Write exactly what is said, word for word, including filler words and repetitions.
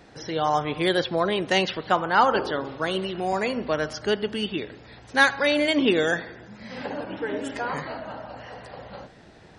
See all of you here this morning. Thanks for coming out. It's a rainy morning, but it's good to be here. It's not raining in here. Praise God.